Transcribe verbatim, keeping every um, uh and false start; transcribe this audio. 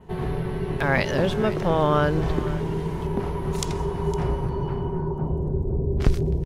Alright, there's my pawn.